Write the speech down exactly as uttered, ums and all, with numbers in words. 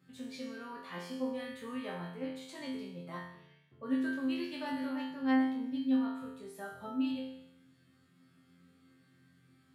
중심으로 다시 보면 좋을 영화들 추천해드립니다. 오늘도 독일을 기반으로 활동하는 독립영화 프로듀서 권미리